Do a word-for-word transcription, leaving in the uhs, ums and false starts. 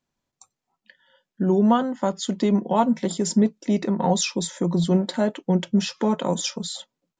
Lohmann war zudem ordentliches Mitglied im Ausschuss für Gesundheit und im Sportausschuss.